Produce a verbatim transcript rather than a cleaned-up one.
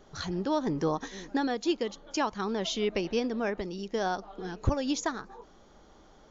很多很多。那么这个教堂呢是北边的墨尔本的一个呃科洛伊萨